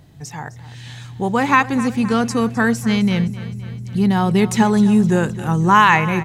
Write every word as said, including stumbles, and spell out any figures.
It's hard. Well, what happens if you go to a person and, you know, they're telling you the a lie?